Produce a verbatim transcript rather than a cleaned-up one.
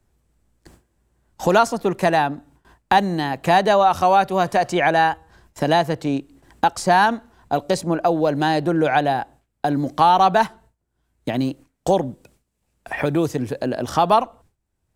خلاصة الكلام أن كاد وأخواتها تأتي على ثلاثة أقسام. القسم الأول ما يدل على المقاربة، يعني قرب حدوث الخبر،